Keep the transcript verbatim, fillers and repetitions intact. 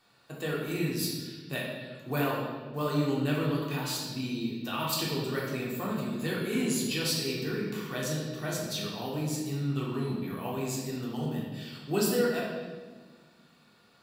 that there is, that, well, well, you will never look past the, the obstacle directly in front of you. There is just a very present presence. You're always in the room. You're always in the moment. Was there ever...